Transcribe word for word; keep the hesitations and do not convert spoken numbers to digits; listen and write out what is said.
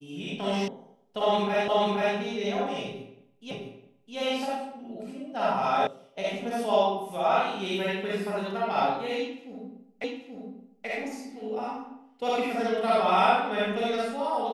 E estão me prendendo realmente. E, e aí, só que o que me dá raiva é que o pessoal vai e aí vai depois fazer o trabalho. E aí, tipo, é, tipo, é como se tu, ah, tô aqui fazendo o trabalho, mas não tô indo na sua aula.